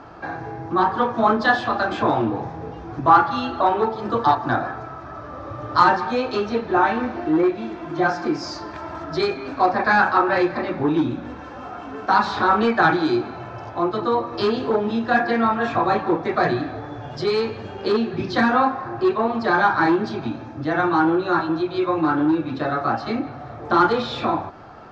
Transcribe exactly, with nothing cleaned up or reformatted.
মাত্র পঞ্চাশ শতাংশ অঙ্গ, বাকি অঙ্গ কিন্তু আপনারা। আজকে এই যে ব্লাইন্ড লেডি জাস্টিস যে কথাটা আমরা এখানে বলি, তার সামনে দাঁড়িয়ে অন্তত এই অঙ্গীকার যেন আমরা সবাই করতে পারি যে এই বিচারক এবং যারা আইনজীবী, যারা মাননীয় আইনজীবী এবং মাননীয় বিচারক আছেন, তাদের